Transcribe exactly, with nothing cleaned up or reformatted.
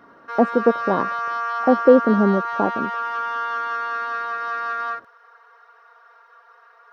Esterbrook laughed. Her faith in him was pleasant.